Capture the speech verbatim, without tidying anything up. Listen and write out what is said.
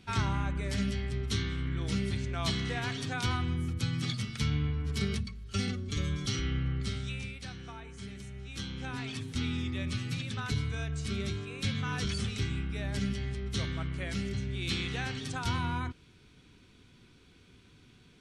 Lohnt sich noch der Kampf? Jeder weiß, es gibt keinen Frieden. Niemand wird hier jemals siegen. Doch man kämpft jeden Tag.